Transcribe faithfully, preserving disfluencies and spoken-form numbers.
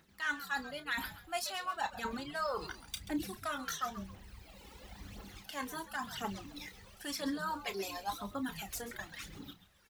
กลางคันด้วยนะไม่ใช่ว่าแบบยังไม่เริ่มอันนี้คือกลางคันแคนเซิลกลางคันอย่างเงี้ยคือฉันเริ่มไปแล้วแล้วเขาก็มาแคนเซิลกลางคัน